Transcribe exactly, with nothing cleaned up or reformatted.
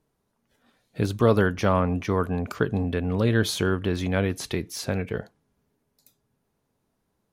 His brother John Jordan Crittenden later served as United States Senator.